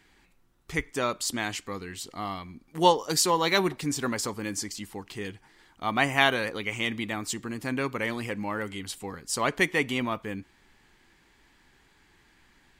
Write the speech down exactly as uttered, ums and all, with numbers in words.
picked up Smash Brothers. Um, well, so like I would consider myself an N sixty-four kid. Um, I had a like a hand-me-down Super Nintendo, but I only had Mario games for it. So I picked that game up in